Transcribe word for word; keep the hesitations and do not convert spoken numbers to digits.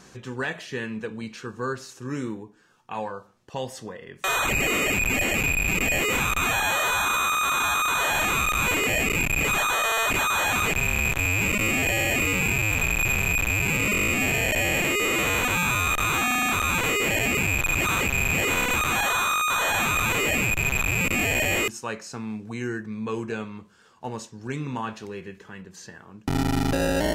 the direction that we traverse through our pulse wave. It's like some weird modem, almost ring modulated kind of sound.